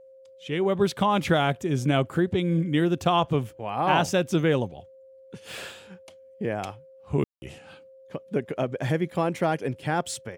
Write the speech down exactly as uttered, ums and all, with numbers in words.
Shea Weber's contract is now creeping near the top of wow. assets available. Yeah. The uh, heavy contract and cap space.